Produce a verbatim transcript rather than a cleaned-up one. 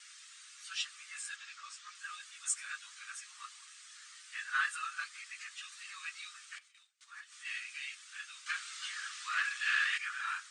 السوشيال ميديا الزمالك اصلا دلوقتي ماسكه دكتور غسيل ومنور. يعني انا عايز اقول لك ان كان شفت فيديو من كام يوم واحد جايب دوكا وقال يا جماعه